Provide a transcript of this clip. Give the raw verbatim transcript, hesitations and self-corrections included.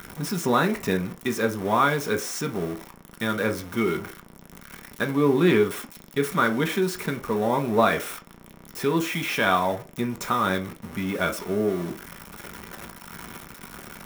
Missus Langton is as wise as Sybil, and as good, and will live, if my wishes can prolong life, till she shall in time be as old.